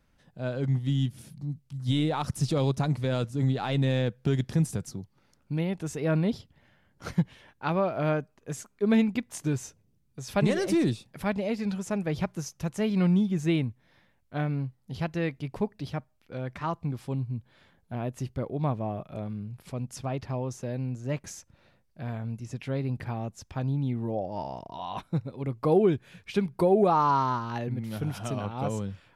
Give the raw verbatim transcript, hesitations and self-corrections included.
äh, irgendwie je achtzig Euro Tankwert irgendwie eine Birgit Prinz dazu. Nee, das eher nicht. Aber äh, es, immerhin gibt's das. Das fand ja, ich natürlich. Echt, fand ich echt interessant, weil ich habe das tatsächlich noch nie gesehen. Ähm, ich hatte geguckt, ich habe äh, Karten gefunden, äh, als ich bei Oma war, ähm, von zweitausendsechs. Ähm, diese Trading Cards, Panini Raw oder Goal, stimmt, Goal mit fünfzehn ja, A's.